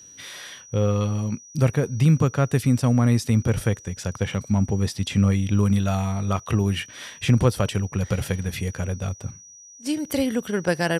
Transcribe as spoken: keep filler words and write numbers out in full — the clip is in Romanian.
Doar că, din păcate, ființa umană este imperfectă, exact așa cum am povestit și noi luni la, la Cluj, și nu poți face lucrurile perfect de fiecare dată. Zi-mi trei lucruri pe care